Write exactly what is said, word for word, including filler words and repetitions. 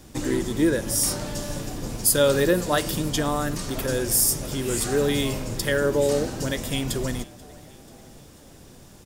agreed to do this. So they didn't like King John because he was really terrible when it came to winning